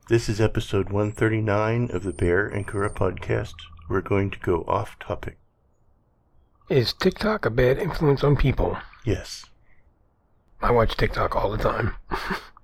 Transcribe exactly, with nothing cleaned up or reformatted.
This is episode one thirty-nine of the Bear and Kura podcast. We're going to go off topic. Is TikTok a bad influence on people? Yes. I watch TikTok all the time.